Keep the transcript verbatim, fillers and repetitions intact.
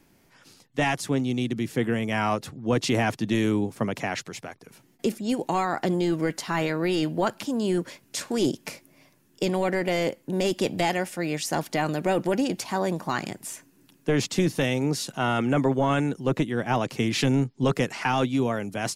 That's when you need to be figuring out what you have to do from a cash perspective. If you are a new retiree, what can you tweak in order to make it better for yourself down the road? What are you telling clients? There's two things. Um, number one, look at your allocation. Look at how you are investing.